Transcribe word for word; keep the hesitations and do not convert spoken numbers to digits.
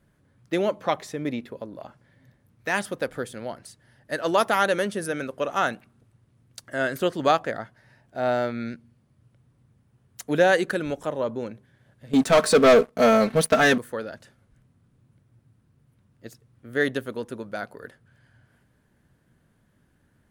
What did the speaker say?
They want proximity to Allah. That's what that person wants. And Allah Ta'ala mentions them in the Quran, uh, in Surah Al-Waqi'ah. Um, أُولَٰئِكَ الْمُقَرَّبُونَ. He talks about, uh, what's the ayah before that? It's very difficult to go backward.